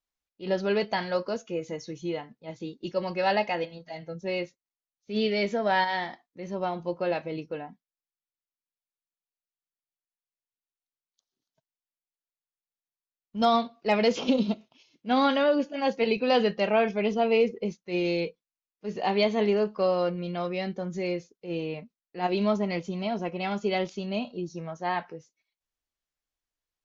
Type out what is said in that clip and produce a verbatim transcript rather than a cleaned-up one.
y los vuelve tan locos que se suicidan y así, y como que va la cadenita, entonces sí, de eso va, de eso va un poco la película. No, la verdad es que no, no me gustan las películas de terror, pero esa vez, este, pues había salido con mi novio, entonces eh, la vimos en el cine, o sea, queríamos ir al cine y dijimos, ah, pues